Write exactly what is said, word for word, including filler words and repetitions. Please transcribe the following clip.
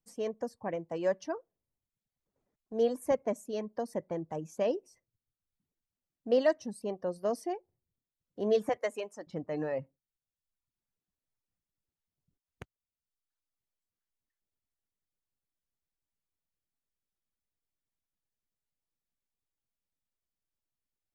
doscientos cuarenta y ocho, mil setecientos setenta y seis, mil ochocientos doce y mil setecientos ochenta y nueve.